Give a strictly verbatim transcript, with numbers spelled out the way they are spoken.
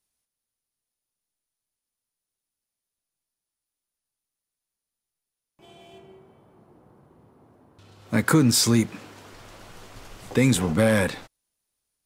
I couldn't sleep. Things were bad.